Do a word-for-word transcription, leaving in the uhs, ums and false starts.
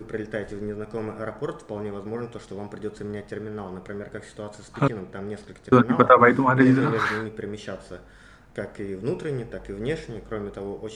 Вы прилетаете в незнакомый аэропорт, вполне возможно то, что вам придется менять терминал. Например, как ситуация с Пекином, там несколько терминалов, между ними перемещаться, как и внутренне, так и внешне. Кроме того, очень